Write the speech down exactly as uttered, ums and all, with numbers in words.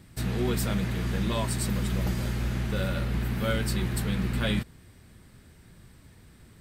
always sounding good, they lasted so much longer. The variety between the cave